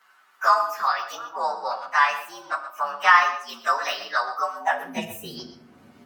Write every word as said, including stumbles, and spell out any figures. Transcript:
剛才經過黃大仙龍鳳街，見到你老公等的士